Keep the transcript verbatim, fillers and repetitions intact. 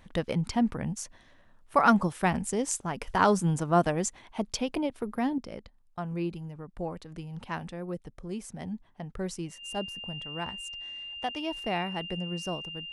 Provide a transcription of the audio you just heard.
of intemperance, for Uncle Francis, like thousands of others, had taken it for granted, on reading the report of the encounter with the policeman and Percy's subsequent arrest, that the affair had been the result of a